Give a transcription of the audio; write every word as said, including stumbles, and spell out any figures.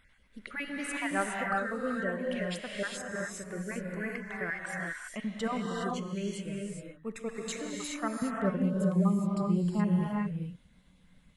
He craned his head out of the car window to catch the first glimpse of the red brick barracks and dome of the gymnasium, which were the two prominent buildings belonging to the academy.